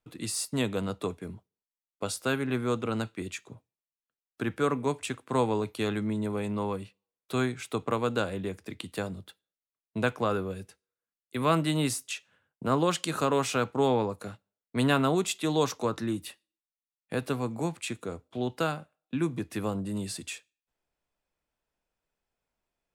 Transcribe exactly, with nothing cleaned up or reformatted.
из снега натопим». Поставили ведра на печку. Припер Гопчик проволоки алюминиевой новой, той, что провода электрики тянут. Докладывает: «Иван Денисович, на ложке хорошая проволока. Меня научите ложку отлить?» Этого Гопчика Плута любит Иван Денисович.